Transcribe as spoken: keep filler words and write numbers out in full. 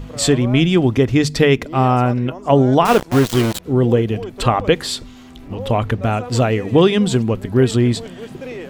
City Media will get his take on a lot of Grizzlies-related topics. We'll talk about Zaire Williams and what the Grizzlies